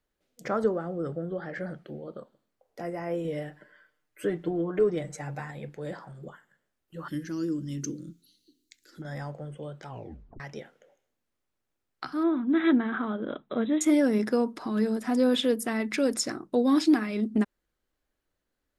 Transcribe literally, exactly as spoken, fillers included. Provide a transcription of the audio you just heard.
朝九晚五的工作还是很多的，大家也最多六点下班，也不会很晚，就很少有那种可能要工作到八点的。哦，那还蛮好的。我之前有一个朋友，他就是在浙江，我忘是哪一哪